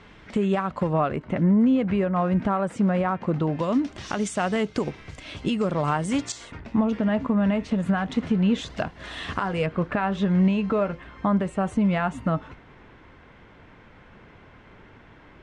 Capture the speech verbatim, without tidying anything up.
te jako volite. Nije bio na ovim talasima jako dugo, ali sada je tu. Igor Lazić, možda nekome neće značiti ništa, ali ako kažem Nigor, onda je sasvim jasno